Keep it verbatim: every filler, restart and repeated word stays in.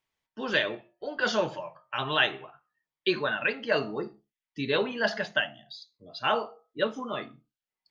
Poseu un cassó al foc amb l'aigua i quan arrenqui el bull, tireu-hi les castanyes, la sal i el fonoll.